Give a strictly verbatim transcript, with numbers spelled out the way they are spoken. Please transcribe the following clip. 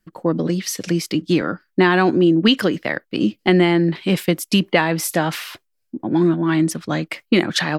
core beliefs at least a year. Now, I don't mean weekly therapy. And then if it's deep dive stuff along the lines of like, you know, child